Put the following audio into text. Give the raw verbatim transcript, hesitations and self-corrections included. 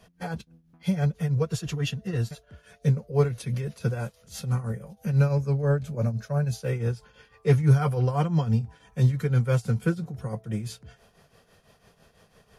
at hand and what the situation is in order to get to that scenario. In other words, what I'm trying to say is, if you have a lot of money and you can invest in physical properties,